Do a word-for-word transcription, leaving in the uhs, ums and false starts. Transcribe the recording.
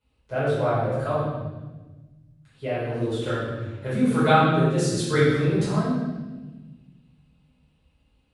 That is why I have come," he added a little sternly. "Have you forgotten that this is spring cleaning time?"